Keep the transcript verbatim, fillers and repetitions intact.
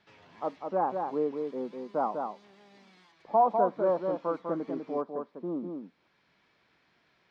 obsessed with itself. Paul says this in First Timothy four sixteen.